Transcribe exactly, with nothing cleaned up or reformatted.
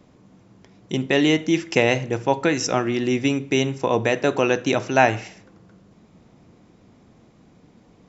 In palliative care, the focus is on relieving pain for a better quality of life.